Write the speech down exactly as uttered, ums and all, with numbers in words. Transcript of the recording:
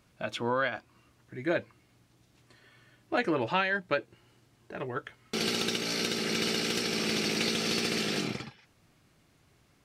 that's where we're at. Pretty good. Like a little higher, but that'll work.